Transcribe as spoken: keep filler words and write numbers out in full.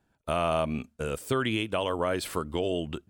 Um, a thirty-eight dollars rise for gold